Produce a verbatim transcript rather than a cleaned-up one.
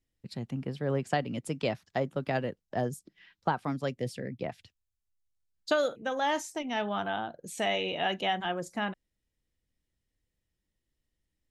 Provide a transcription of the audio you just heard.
which I think is really exciting. It's a gift. I look at it as platforms like this are a gift. So the last thing I want to say, again, I was kind of